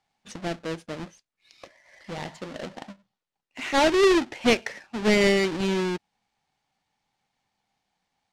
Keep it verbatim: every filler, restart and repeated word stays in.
It's about those things. Yeah, it's been really fun. How do you pick where you